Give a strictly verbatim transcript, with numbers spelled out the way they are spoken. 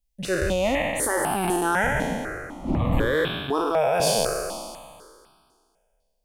Junior says N R. Okay, what about this?